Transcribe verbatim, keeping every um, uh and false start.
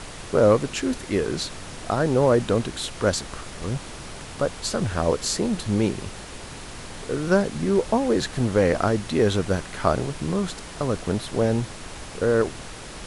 Well, the truth is, I know I don't express it properly, but somehow it seemed to me that you always convey ideas of that kind with most eloquence when, er,